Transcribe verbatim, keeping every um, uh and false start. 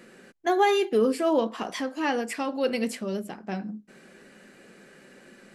那万一比如说我跑太快了，超过那个球了咋办呢？